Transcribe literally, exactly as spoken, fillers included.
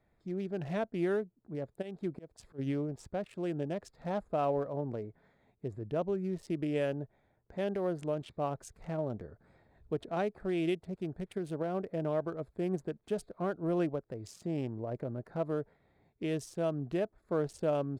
you even happier. We have thank you gifts for you, especially in the next half hour only, is the W C B N Pandora's Lunchbox calendar, which I created taking pictures around Ann Arbor of things that just aren't really what they seem. Like on the cover is some dip for some